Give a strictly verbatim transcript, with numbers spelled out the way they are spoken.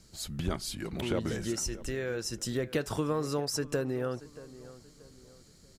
Bien sûr, mon oui, cher Blaise. C'était, euh, c'était il y a quatre-vingts ans cette année. Hein.